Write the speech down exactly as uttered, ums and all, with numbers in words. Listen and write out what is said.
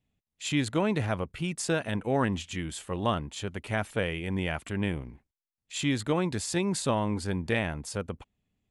She is going to have a pizza and orange juice for lunch at the cafe in the afternoon. She is going to sing songs and dance at the